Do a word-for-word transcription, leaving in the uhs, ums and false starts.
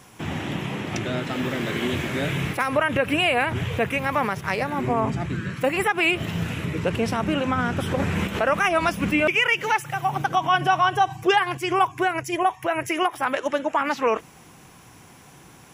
Ada campuran dagingnya juga. Campuran dagingnya ya? Daging apa mas? Ayam apa? Sapi. Daging sapi? Daging sapi lima ratus kok. Barokah ya Mas Budi. Iki request kok teko kanca-kanca, Bang cilok, Bang cilok, Bang cilok sampai kupingku panas lur.